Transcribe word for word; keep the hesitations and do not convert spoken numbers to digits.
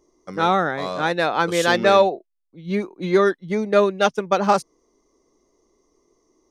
I mean, All right, uh, I know. I mean, I assuming know you you're you know nothing but hustle.